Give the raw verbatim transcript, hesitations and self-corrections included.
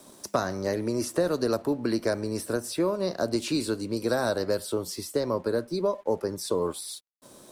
Spagna, il Ministero della Pubblica Amministrazione ha deciso di migrare verso un sistema operativo open source.